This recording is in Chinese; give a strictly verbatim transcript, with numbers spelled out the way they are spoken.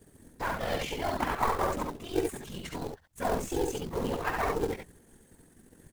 党的十六大报告中第一次提出走新型工业化道路的